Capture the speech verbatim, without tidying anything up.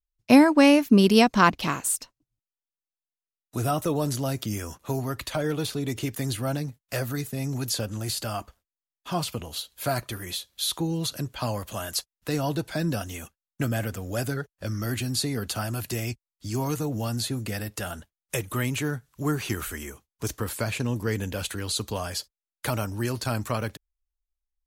Airwave Media Podcast. Without the ones like you, who work tirelessly to keep things running, everything would suddenly stop. Hospitals, factories, schools, and power plants, they all depend on you. No matter the weather, emergency, or time of day, you're the ones who get it done. At Grainger, we're here for you with professional-grade industrial supplies. Count on real-time product